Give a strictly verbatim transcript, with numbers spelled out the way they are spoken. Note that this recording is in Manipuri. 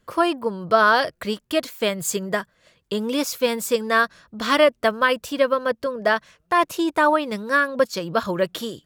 ꯑꯩꯈꯣꯏꯒꯨꯝꯕ ꯀ꯭ꯔꯤꯀꯦꯠ ꯐꯦꯟꯁꯤꯡꯗ ꯏꯪꯂꯤꯁ ꯐꯦꯟꯁꯤꯡꯅ ꯚꯥꯔꯠꯇ ꯃꯥꯏꯊꯤꯔꯕ ꯃꯇꯨꯡꯗ ꯇꯥꯊꯤ ꯇꯥꯑꯣꯏꯅ ꯉꯥꯡꯕ ꯆꯩꯕ ꯍꯧꯔꯛꯈꯤ꯫